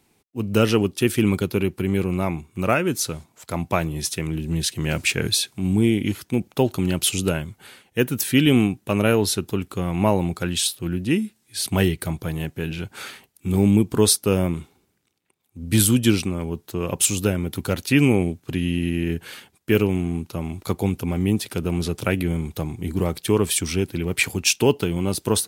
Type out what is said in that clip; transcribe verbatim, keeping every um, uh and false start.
Вот даже вот те фильмы, которые, к примеру, нам нравятся в компании с теми людьми, с кем я общаюсь, мы их ну, толком не обсуждаем. Этот фильм понравился только малому количеству людей, из моей компании, опять же, но мы просто безудержно вот обсуждаем эту картину при первом там, каком-то моменте, когда мы затрагиваем там, игру актеров, сюжет или вообще хоть что-то, и у нас просто